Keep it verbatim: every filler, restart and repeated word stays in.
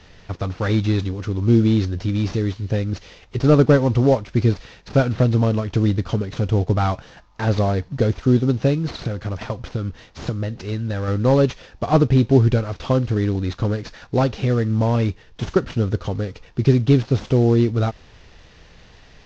have done for ages, and you watch all the movies and the T V series and things, it's another great one to watch because certain friends of mine like to read the comics I talk about as I go through them and things, so it kind of helps them cement in their own knowledge. But other people who don't have time to read all these comics like hearing my description of the comic because it gives the story without